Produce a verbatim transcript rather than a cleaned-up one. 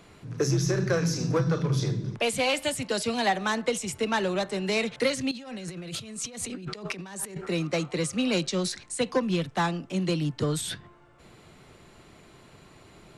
Es decir, cerca del cincuenta por ciento. Pese a esta situación alarmante, el sistema logró atender tres millones de emergencias y evitó que más de treinta y tres mil hechos se conviertan en delitos.